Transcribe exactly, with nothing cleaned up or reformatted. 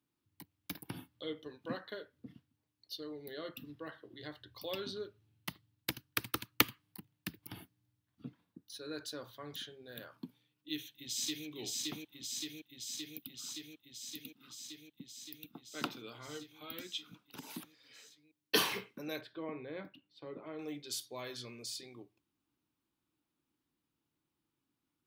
open bracket. So when we open bracket, we have to close it. So that's our function now. If is single. If is if is if is if is if is if is back to the home page. And that's gone now. So it only displays on the single.